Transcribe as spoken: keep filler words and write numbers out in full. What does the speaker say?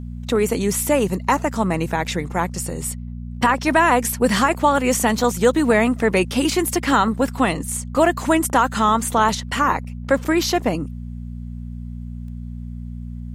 Factories that use safe and ethical manufacturing practices. Pack your bags with high-quality essentials you'll be wearing for vacations to come with Quince. Go to quince dot com slash pack for free shipping